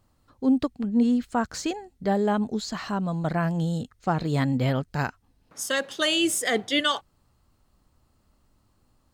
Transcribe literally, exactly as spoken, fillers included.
untuk divaksin dalam usaha memerangi varian Delta. So please uh, do not